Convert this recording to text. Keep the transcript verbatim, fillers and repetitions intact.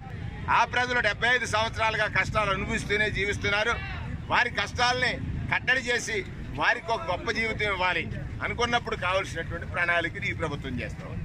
ఆ ప్రజలు డెబ్బై ఐదు సంవత్సరాలుగా కష్టాలు అనుభవిస్తూనే జీవిస్తున్నారు. వారి కష్టాలని కట్టడి చేసి వారికి ఒక గొప్ప జీవితం ఇవ్వాలి అనుకున్నప్పుడు కావాల్సినటువంటి ప్రణాళికలు ఈ ప్రభుత్వం చేస్తాం.